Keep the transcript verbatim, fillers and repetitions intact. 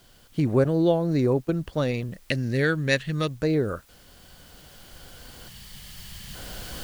He went along the open plain, and there met him a bear.